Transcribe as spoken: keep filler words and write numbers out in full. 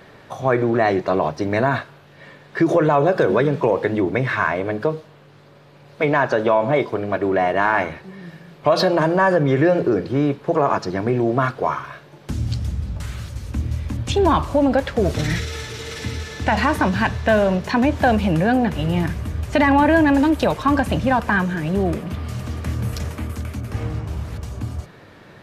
คอยดูแลอยู่ตลอดจริงไหมล่ะคือคนเราถ้าเกิดว่ายังโกรธกันอยู่ไม่หายมันก็ไม่น่าจะยอมให้อีกคนนึงมาดูแลได้เพราะฉะนั้นน่าจะมีเรื่องอื่นที่พวกเราอาจจะยังไม่รู้มากกว่าที่หมอพูดมันก็ถูกนะแต่ถ้าสัมผัสเติมทำให้เติมเห็นเรื่องไหนเนี่ยแสดงว่าเรื่องนั้นมันต้องเกี่ยวข้องกับสิ่งที่เราตามหาอยู่